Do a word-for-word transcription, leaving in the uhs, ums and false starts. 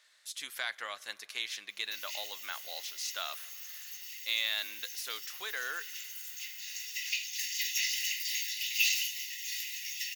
It's two-factor authentication to get into all of Matt Walsh's stuff. And so Twitter